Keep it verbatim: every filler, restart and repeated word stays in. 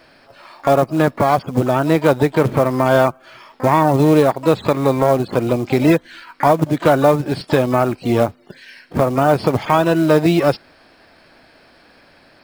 और अपने पास बुलाने का जिक्र फरमाया, वहाँ हुजूर अक़दस सल्लल्लाहु अलैहि वसल्लम के लिए अब्द का लफ्ज़ इस्तेमाल किया। फरमाया सुब्हानल्लज़ी